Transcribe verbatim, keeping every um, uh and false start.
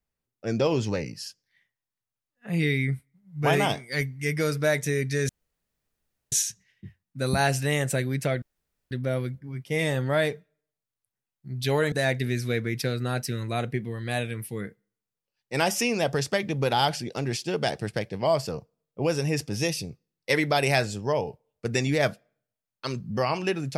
in those ways. I hear you. But why not? It, it goes back to just The Last Dance, like we talked about with, with Cam, right? Jordan acted his way, but he chose not to, and a lot of people were mad at him for it. And I seen that perspective, but I actually understood that perspective also. It wasn't his position. Everybody has his role. But then you have, I'm bro, I'm literally talking